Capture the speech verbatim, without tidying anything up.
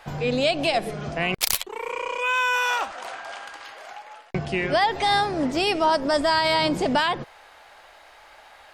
के लिए gift. Thank you. Welcome जी, बहुत मजा आया इनसे बात